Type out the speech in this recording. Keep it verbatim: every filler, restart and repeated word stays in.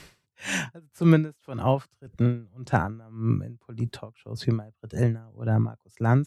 Also zumindest von Auftritten, unter anderem in Polit-Talkshows wie Maybrit Illner oder Markus Lanz.